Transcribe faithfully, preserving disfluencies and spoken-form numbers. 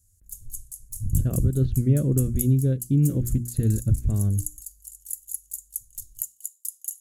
Ich habe das mehr oder weniger inoffiziell erfahren.